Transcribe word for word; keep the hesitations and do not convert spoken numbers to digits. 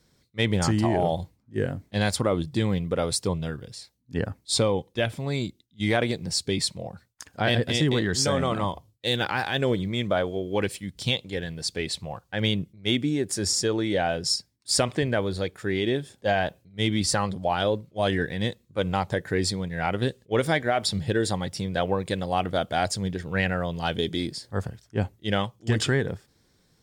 maybe not to, to all. Yeah. And that's what I was doing, but I was still nervous. Yeah. So definitely you got to get in the space more. I, and, I see and, what you're and, saying. No, no, no. And I, I know what you mean by, well, what if you can't get in the space more? I mean, maybe it's as silly as something that was like creative that maybe sounds wild while you're in it, but not that crazy when you're out of it. What if I grabbed some hitters on my team that weren't getting a lot of at-bats and we just ran our own live A Bs? Perfect. Yeah. You know? Get which, creative.